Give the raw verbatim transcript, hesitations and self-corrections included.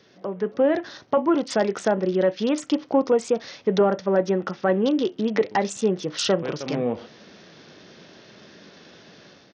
ЛДПР поборются Александр Ерофеевский в Котласе, Эдуард Володенков в Онеге и Игорь Арсентьев в Шенкурске. Поэтому...